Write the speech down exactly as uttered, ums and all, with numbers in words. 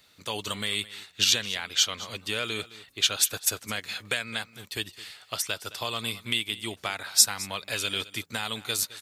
Deirdre May zseniálisan adja elő, és azt tetszett meg benne, úgyhogy azt lehetett hallani még egy jó pár számmal ezelőtt itt nálunk. Ez